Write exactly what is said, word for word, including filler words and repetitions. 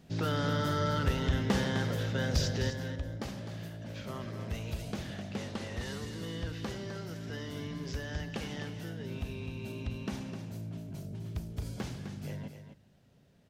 Burning, manifesting in front of me. Can you help me feel the things I can't believe? Can you